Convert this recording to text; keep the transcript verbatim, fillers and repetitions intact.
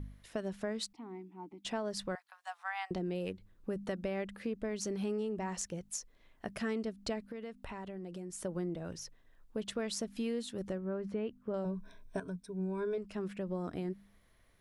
for the first time how the trellis work of the veranda made, with the bared creepers and hanging baskets, a kind of decorative pattern against the windows, which were suffused with a roseate glow that looked warm and comfortable and